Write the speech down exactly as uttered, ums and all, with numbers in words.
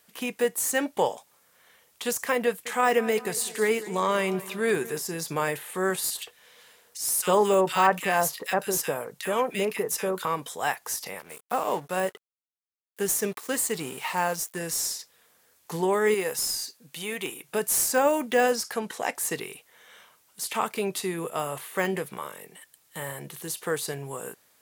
keep it simple. Just kind of try to make a straight line through. This is my first solo podcast episode. Don't make it so complex, Tammy. Oh, but the simplicity has this glorious beauty, but so does complexity. I was talking to a friend of mine, and this person was